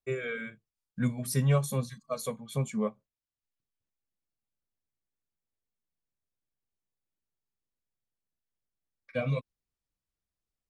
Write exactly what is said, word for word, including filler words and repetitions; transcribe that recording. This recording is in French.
Et, euh, le groupe senior sans être à cent pour cent, tu vois. Clairement.